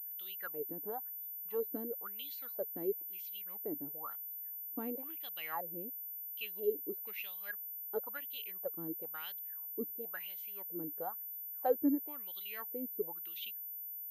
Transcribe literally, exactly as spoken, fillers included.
توئی کا بیٹا تھا جو سن انیس سو ستائیس عیسوی میں پیدا ہوا۔ فائنڈلی کا بیان ہے کہ یہ اس کے شوہر اکبر کے انتقال کے بعد اس کی بحیثیت ملکہ سلطنت مغلیہ سے سبکدوشی